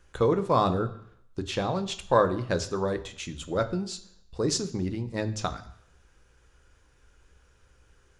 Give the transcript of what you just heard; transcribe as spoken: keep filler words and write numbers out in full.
Code of Honor. The challenged party has the right to choose weapons, place of meeting, and time.